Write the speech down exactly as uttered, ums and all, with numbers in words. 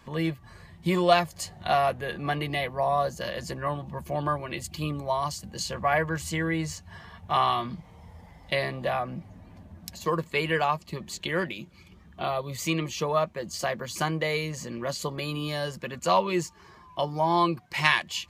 I believe he left uh, the Monday Night Raw as a, as a normal performer when his team lost at the Survivor Series, um, and um, sort of faded off to obscurity. Uh, we've seen him show up at Cyber Sundays and WrestleManias, but it's always a long patch